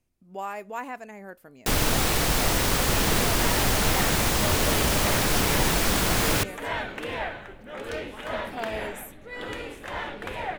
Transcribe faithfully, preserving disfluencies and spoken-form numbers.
Why why haven't I heard from you? Because